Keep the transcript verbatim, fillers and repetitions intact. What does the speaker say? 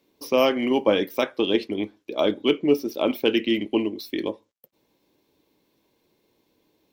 sagen nur bei exakter Rechnung, der Algorithmus ist anfällig gegen Rundungsfehler.